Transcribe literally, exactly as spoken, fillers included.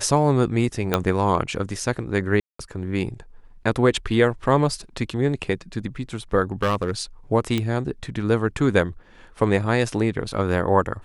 A solemn meeting of the Lodge of the Second Degree was convened, at which Pierre promised to communicate to the Petersburg brothers what he had to deliver to them from the highest leaders of their order.